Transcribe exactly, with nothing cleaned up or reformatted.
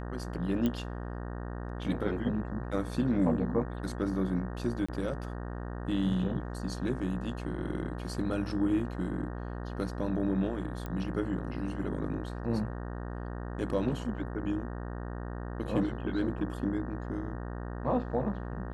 Ouais, il s'appelle Yannick. Je l'ai pas vu. C'est un film Ça parle de où quoi? ça se passe dans une pièce de théâtre et Ok. il, il se lève et il dit que, que c'est mal joué, que qu'il passe pas un bon moment. Et, mais je l'ai pas vu, hein, j'ai juste vu la bande-annonce. Hmm. Et apparemment, ce film est très bien. Je crois qu'il Ah, a c'est même, il a cool même ça. été primé, donc. euh, Ah, à ce point-là.